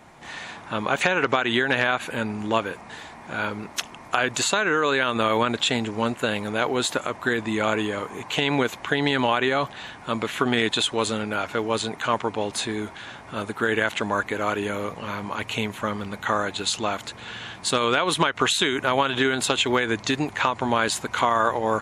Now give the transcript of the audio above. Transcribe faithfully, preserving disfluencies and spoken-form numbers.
Um, I've had it about a year and a half and love it. Um, I decided early on, though, I wanted to change one thing, and that was to upgrade the audio. It came with premium audio, um, but for me it just wasn't enough. It wasn't comparable to uh, the great aftermarket audio um, I came from in the car I just left. So that was my pursuit. I wanted to do it in such a way that didn't compromise the car or